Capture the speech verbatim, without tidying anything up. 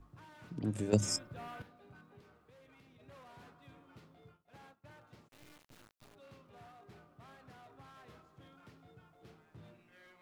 Wie was?